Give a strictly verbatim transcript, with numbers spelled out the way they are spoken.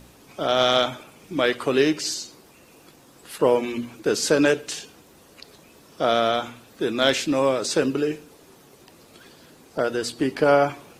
uh, my colleagues from the Senate, uh, the National Assembly, uh, the Speaker,